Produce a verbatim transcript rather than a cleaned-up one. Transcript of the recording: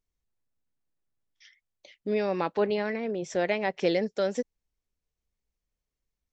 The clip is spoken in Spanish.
Mi mamá ponía una emisora en aquel entonces